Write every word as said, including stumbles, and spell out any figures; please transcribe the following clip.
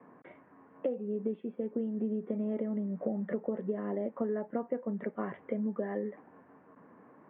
Egli decise quindi di tenere un incontro cordiale con la propria controparte Mughal.